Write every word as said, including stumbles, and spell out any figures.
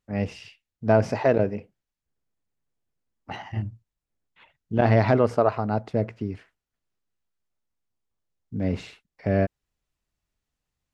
ماشي، لا بس حلوة دي. لا هي حلوة الصراحة، أنا قعدت فيها كتير. ماشي.